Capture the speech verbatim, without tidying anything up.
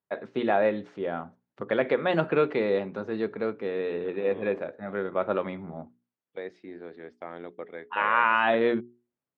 Eh, Filadelfia, porque es la que menos creo que es, entonces yo creo que debe ser No, esa, siempre me pasa lo mismo. pues sí, socio, estaba en lo correcto, era esa. Ay.